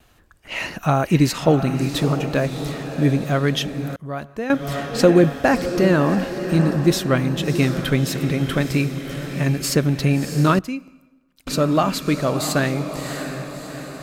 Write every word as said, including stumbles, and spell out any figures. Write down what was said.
Uh, it is holding the two hundred day moving average right there. So we're back down in this range again between seventeen twenty and seventeen ninety. So last week I was saying